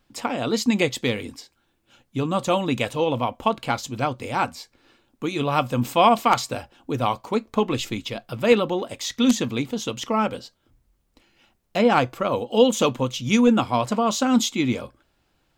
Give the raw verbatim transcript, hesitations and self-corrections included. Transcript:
entire listening experience. You'll not only get all of our podcasts without the ads, but you'll have them far faster with our Quick Publish feature available exclusively for subscribers. A I Pro also puts you in the heart of our sound studio.